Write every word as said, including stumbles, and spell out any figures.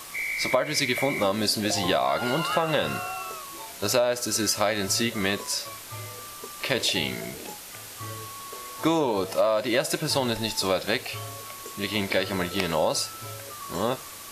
Sobald wir sie gefunden haben, müssen wir sie jagen und fangen. Das heißt, es ist Hide and Seek mit Catching. Gut, äh, die erste Person ist nicht so weit weg. Wir gehen gleich einmal hier hinaus. Ja,